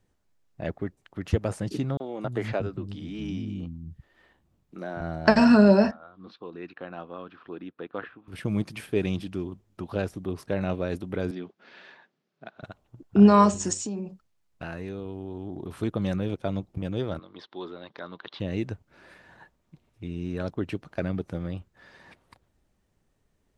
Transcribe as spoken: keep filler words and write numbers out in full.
É, eu cur- curtia bastante ir no, na Peixada do Gui, Aham. na, nos rolês de carnaval de Floripa, aí que eu acho, acho muito diferente do, do resto dos carnavais do Brasil. Aí Nossa, eu, sim. aí eu, eu fui com a minha noiva, que ela não, minha noiva, não, minha esposa, né, que ela nunca tinha ido, e ela curtiu pra caramba também.